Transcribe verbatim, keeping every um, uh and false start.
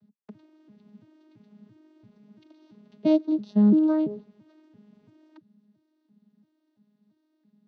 Пятница онлайн.